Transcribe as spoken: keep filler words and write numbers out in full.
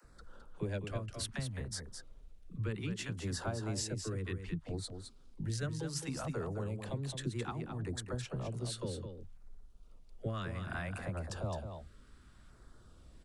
who have taught the Spaniards. But each of these highly separated peoples resembles the other when it comes to the outward expression of the soul. Why, I cannot tell.